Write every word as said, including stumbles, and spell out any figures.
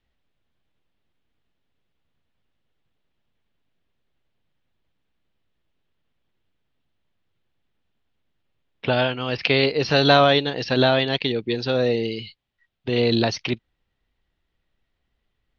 Claro, no, es que esa es la vaina, esa es la vaina que yo pienso de, de la escritura